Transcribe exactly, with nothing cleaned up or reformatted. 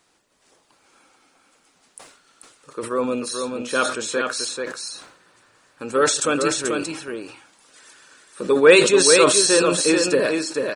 Book of Romans, Romans chapter six, six and verse twenty-three. For the wages, For the wages of sin, of sin is death. Is death.